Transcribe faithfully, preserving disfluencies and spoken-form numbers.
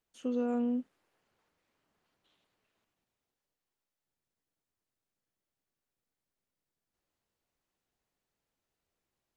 zu sagen.